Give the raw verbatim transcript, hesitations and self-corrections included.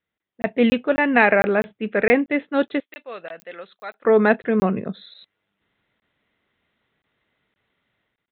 La película narra las diferentes noches de boda de los cuatro matrimonios.